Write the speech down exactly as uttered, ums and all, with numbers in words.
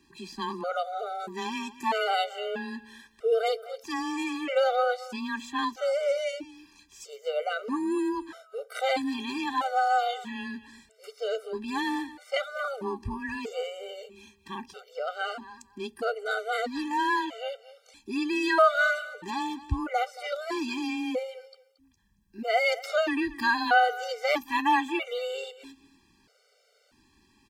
qui s'envoleront avec âge pour écouter le rossignol chanter. Si de l'amour vous craignez les ravages, dites-vous bien, fermant vos poulets. Quand il y aura des coqs dans un village, il y aura des poules à surveiller. Maître Lucas disait à la Julie,